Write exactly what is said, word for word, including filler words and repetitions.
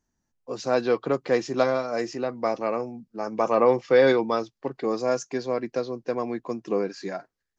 O sea, yo creo que ahí sí la, ahí sí la embarraron, la embarraron feo, más porque vos sabes que eso ahorita es un tema muy controversial.